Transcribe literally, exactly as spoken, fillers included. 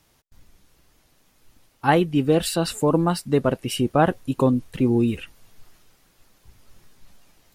Hay diversas formas de participar y contribuir.